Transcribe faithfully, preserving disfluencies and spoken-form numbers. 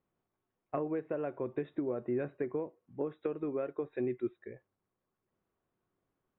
Hau bezalako testu bat idazteko bost ordu beharko zenituzke.